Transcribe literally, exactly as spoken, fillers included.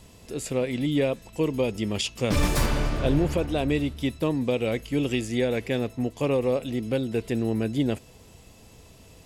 إسرائيلية قرب دمشق. الموفد الأمريكي توم باراك يلغي زيارة كانت مقررة لبلدة ومدينة